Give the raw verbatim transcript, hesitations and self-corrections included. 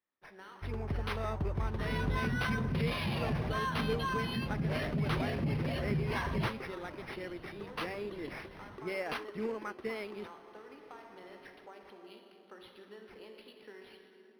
She wants some love, but my name ain't Q-Tip. Love alert, little win, I can sing with language. Baby, I can eat you like a cherry cheese Danish. Yeah, doing my thing is thirty-five minutes twice a week for students and teachers.